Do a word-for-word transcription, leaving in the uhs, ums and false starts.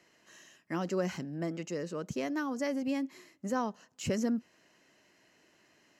然后就会很闷，就觉得说天哪，我在这边你知道全身